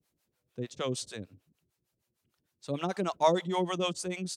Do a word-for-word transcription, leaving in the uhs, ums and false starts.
They chose sin. So I'm not going to argue over those things.